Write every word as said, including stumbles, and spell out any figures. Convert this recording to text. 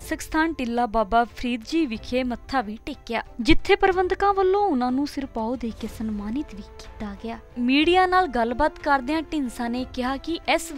ਸਖਤਾਨ ਟਿੱਲਾ ਬਾਬਾ ਫਰੀਦ ਜੀ ਵਿਖੇ ਮੱਥਾ ਵੀ ਟੇਕਿਆ, ਜਿੱਥੇ ਪ੍ਰਬੰਧਕਾਂ ਵੱਲੋਂ ਉਹਨਾਂ ਨੂੰ ਸਿਰਪਾਓ ਦੇ ਕੇ ਸਨਮਾਨਿਤ ਵੀ ਕੀਤਾ ਗਿਆ। ਮੀਡੀਆ ਨਾਲ ਗੱਲਬਾਤ ਕਰਦਿਆਂ ਢੀਂਡਸਾ ਨੇ ਕਿਹਾ ਕਿ ਇਸ